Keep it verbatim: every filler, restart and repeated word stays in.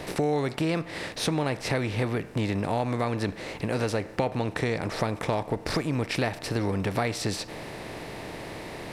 for a game. Someone like Terry Hibbert needed an arm around him, and others like Bob Moncur and Frank Clark were pretty much left to their own devices.